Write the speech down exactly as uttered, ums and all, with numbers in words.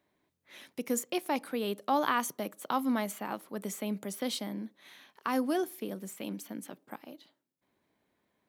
Because if I create all aspects of myself with the same precision, I will feel the same sense of pride.